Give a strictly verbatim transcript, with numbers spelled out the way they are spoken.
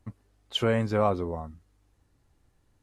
Train the other one.